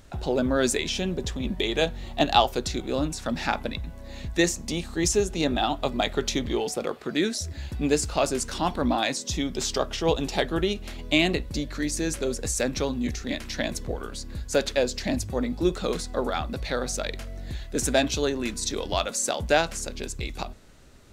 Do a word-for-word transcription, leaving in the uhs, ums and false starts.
polymerization between beta and alpha tubulins from happening. This decreases the amount of microtubules that are produced, and this causes compromise to the structural integrity, and it decreases those essential nutrient transporters, such as transporting glucose around the parasite. This eventually leads to a lot of cell death, such as apoptosis.